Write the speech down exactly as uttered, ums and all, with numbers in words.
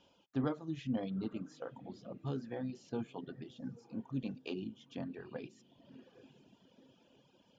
The revolutionary knitting circles opposed various social divisions, including age, gender, race.